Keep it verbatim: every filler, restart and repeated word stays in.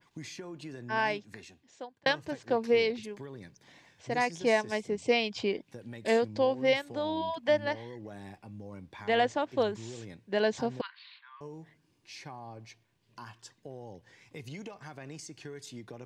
Ai, são tantas que eu vejo. Será que é a mais recente? Eu tô vendo The La The Last of Us. The Last of Us.